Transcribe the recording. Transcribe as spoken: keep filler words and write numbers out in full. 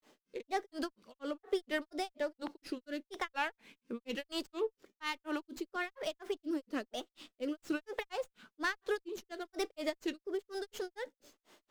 এটা কিন্তু all over প্রিন্টের মধ্যে এটাও কিন্তু খুব সুন্দর একটি কালার এবং এটা নিচেও প্যাড হলো কুচি করা, এটা ফিটিং হয়ে থাকবে। এগুলো প্রাইস মাত্র তিনশো টাকার মধ্যে পেয়ে যাচ্ছেন খুবই সুন্দর সুন্দর